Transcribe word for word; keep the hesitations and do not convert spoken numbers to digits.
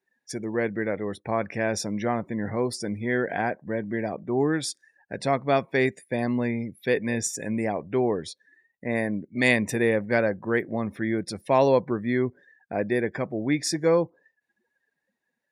to the Redbeard Outdoors podcast. I'm Jonathan, your host, and here at Redbeard Outdoors, I talk about faith, family, fitness, and the outdoors. And man, today I've got a great one for you. It's a follow-up review I did a couple weeks ago.